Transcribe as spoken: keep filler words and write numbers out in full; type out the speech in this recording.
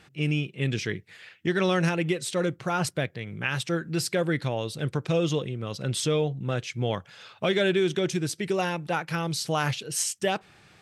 any industry. You're going to learn how to get started prospecting, master discovery calls and proposal emails, and so much more. All you got to do is go to the speaker lab dot com slash step